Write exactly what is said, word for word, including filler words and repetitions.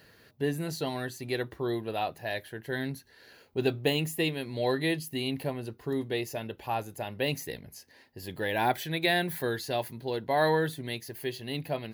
business owners to get approved without tax returns. With a bank statement mortgage, the income is approved based on deposits on bank statements. This is a great option, again, for self-employed borrowers who make sufficient income and